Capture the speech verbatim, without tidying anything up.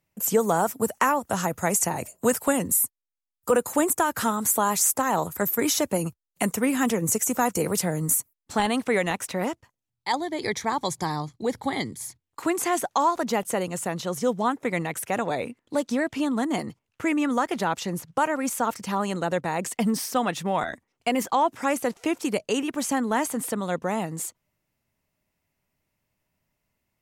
you'll love without the high price tag with Quince. Go to quince.com slash style for free shipping and three sixty-five day returns. Planning for your next trip? Elevate your travel style with Quince. Quince has all the jet-setting essentials you'll want for your next getaway, like European linen, premium luggage options, buttery soft Italian leather bags, and so much more. And is all priced at fifty to eighty percent less than similar brands.